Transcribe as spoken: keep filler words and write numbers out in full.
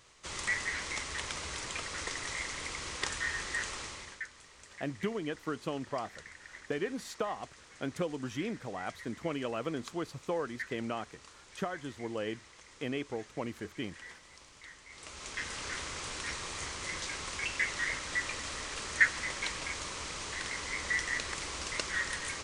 And doing it for its own profit. They didn't stop until the regime collapsed in twenty eleven and Swiss authorities came knocking. Charges were laid in April twenty fifteen.